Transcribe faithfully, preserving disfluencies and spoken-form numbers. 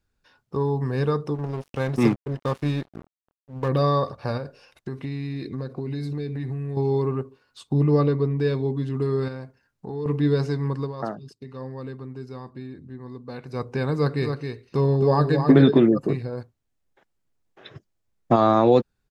तो मेरा तो मतलब फ्रेंड हम्म। सर्कल काफ़ी बड़ा है, क्योंकि मैं कॉलेज में भी हूँ और स्कूल वाले बंदे हैं वो भी जुड़े हुए हैं। और भी वैसे मतलब हाँ। आसपास के गांव वाले बंदे जहाँ पे भी मतलब बैठ जाते हैं ना जाके, जाके तो तो वहाँ के भी वहाँ के भी बिल्कुल काफ़ी बिल्कुल। है। हाँ वो